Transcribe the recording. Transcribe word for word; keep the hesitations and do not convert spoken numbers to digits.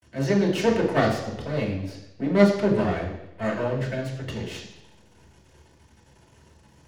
As in the trip across the plains, we must provide our own transportation.